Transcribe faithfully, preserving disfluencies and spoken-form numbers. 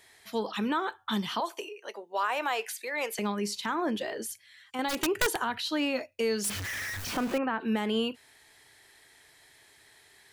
well, I'm not unhealthy. Like, why am I experiencing all these challenges? And I think this actually is something that many